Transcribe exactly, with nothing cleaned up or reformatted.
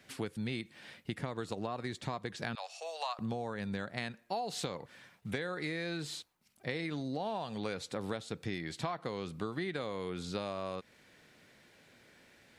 with Meat. He covers a lot of these topics and a whole lot more in there. And also, there is a long list of recipes, tacos, burritos, uh,